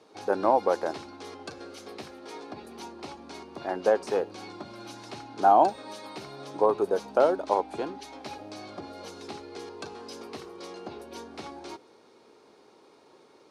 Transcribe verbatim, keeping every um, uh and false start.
the no button, and that's it. Now go to the third option,